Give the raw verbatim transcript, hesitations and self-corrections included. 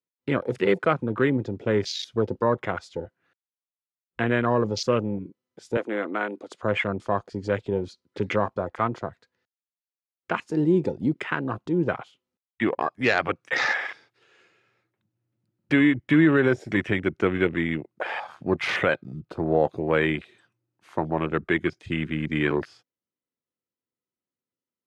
you know, if they've got an agreement in place with the broadcaster, and then all of a sudden Stephanie McMahon puts pressure on Fox executives to drop that contract, that's illegal. You cannot do that. You are, yeah, but do you do you realistically think that W W E would threaten to walk away from one of their biggest T V deals